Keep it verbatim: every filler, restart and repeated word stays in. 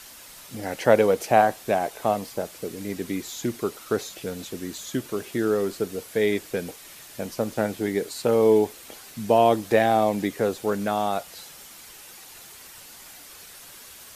you know, try to attack that concept that we need to be super Christians or these superheroes of the faith, and and sometimes we get so bogged down because we're not